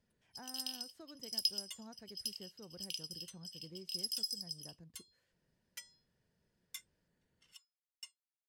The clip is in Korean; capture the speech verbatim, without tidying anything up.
아 수업은 제가 또 정확하게 두 시에 수업을 하죠. 그리고 정확하게 네 시에 수업 끝납니다. 단 두